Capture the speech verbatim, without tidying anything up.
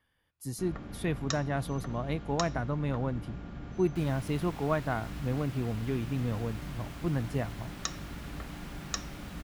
只是说服大家说什么，哎，国外打都没有问题，不一定啊，谁说国外打没问题，我们就一定没有问题哦，不能这样哦。